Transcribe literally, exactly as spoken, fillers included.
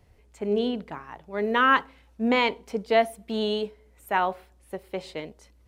to need God. We're not meant to just be self-sufficient